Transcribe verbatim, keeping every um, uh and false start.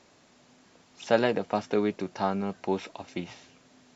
select the fastest way to Towner Post Office